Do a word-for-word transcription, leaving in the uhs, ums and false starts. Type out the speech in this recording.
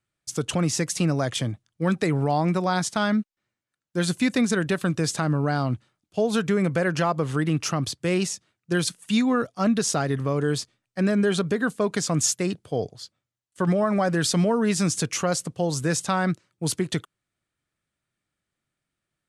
It's the twenty sixteen election. Weren't they wrong the last time? There's a few things that are different this time around. Polls are doing a better job of reading Trump's base. There's fewer undecided voters. And then there's a bigger focus on state polls. For more on why there's some more reasons to trust the polls this time, we'll speak to